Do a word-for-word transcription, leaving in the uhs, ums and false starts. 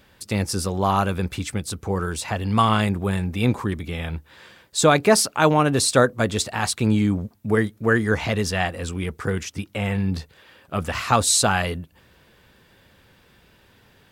stances a lot of impeachment supporters had in mind when the inquiry began. So I guess I wanted to start by just asking you where where your head is at as we approach the end of the House side